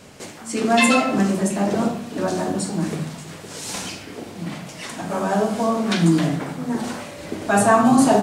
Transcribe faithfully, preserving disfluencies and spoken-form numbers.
Sírvanse manifestando, levantando su mano. Aprobado por unanimidad. Pasamos al